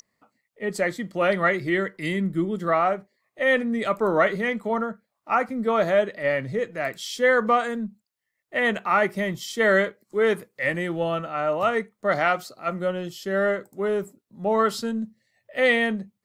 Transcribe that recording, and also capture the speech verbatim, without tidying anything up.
It's actually playing right here in Google Drive. And in the upper right hand corner, I can go ahead and hit that share button. And I can share it with anyone I like. Perhaps I'm going to share it with Morrison. And